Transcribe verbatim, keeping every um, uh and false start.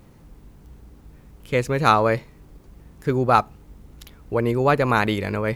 เคสไม่เช้าเว้ยคือกูแบบวันนี้กูว่าจะมาดีแล้วนะเว้ย